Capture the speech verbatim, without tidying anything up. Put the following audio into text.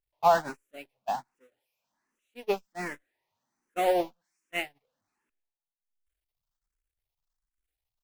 are going to think about this. She was their gold standard.